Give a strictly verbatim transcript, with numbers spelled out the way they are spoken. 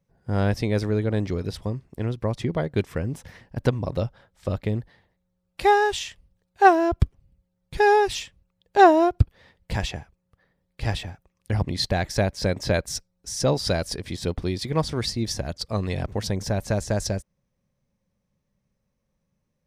Uh, I think you guys are really going to enjoy this one. And it was brought to you by our good friends at the motherfucking Cash App. Cash App. Cash App. Cash App. They're helping you stack sats, send sats, sell sats, if you so please. You can also receive sats on the app. We're saying sats, sats, sats, sats.